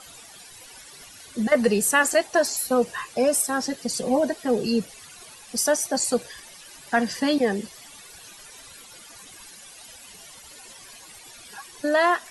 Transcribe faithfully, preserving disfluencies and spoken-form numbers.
بدري الساعة ستة الصبح. ايه الساعة ستة الصبح؟ هو ده التوقيت، الساعة ستة الصبح حرفيا. لا